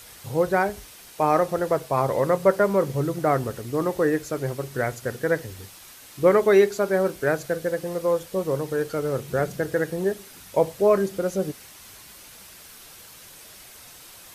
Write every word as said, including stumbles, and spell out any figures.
हो जाए, power of होने के बाद पावर ऑन ऑफ बटन और वॉल्यूम डाउन बटन दोनों को एक साथ यहाँ पर प्रेस करके रखेंगे। दोनों को एक साथ यहाँ पर प्रेस करके रखेंगे दोस्तों, दोनों को एक साथ यहाँ पर प्रेस करके रखेंगे। ओप्पो और इस तरह से